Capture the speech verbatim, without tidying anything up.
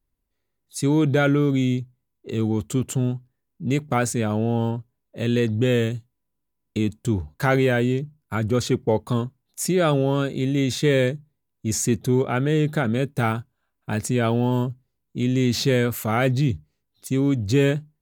tí ó dá lórí èrò tuntun nípasẹ̀ àwọn ẹlẹgbẹ́ ètò káríayé, àjọṣepọ̀ kan tí àwọn iléeṣẹ́ ìṣètò Amẹ́ríkà mẹ́ta àti àwọn iléeṣẹ́ fàájì tí ó jẹ́